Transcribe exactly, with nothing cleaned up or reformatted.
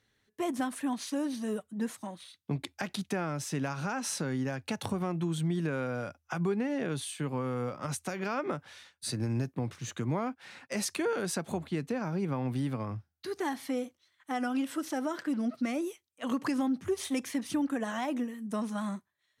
Pets influenceuses de France. Donc Akita, c'est la race. Il a quatre-vingt-douze mille euh, abonnés sur euh, Instagram. C'est nettement plus que moi. Est-ce que sa propriétaire arrive à en vivre ? Tout à fait. Alors il faut savoir que donc May représente plus l'exception que la règle dans un